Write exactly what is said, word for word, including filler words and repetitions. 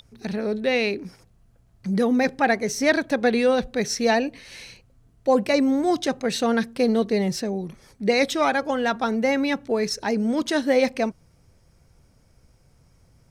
alrededor de, de un mes para que cierre este periodo especial, porque hay muchas personas que no tienen seguro. De hecho, ahora con la pandemia, pues hay muchas de ellas que han